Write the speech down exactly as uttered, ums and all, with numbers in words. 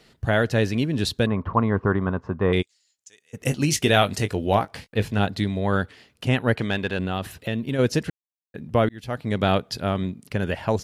prioritizing, even just spending twenty or thirty minutes a day to at least get out and take a walk, if not do more. Can't recommend it enough. And, you know, it's interesting, Bob, you're talking about um, kind of the health